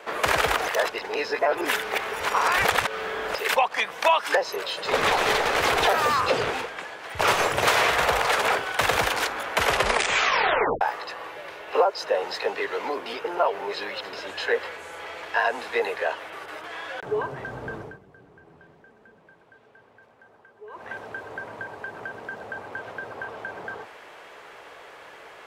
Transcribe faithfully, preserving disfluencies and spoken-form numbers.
Got this music on. Fucking fuck! Message to you. Fact. Bloodstains can be removed along with the easy trick and vinegar. What?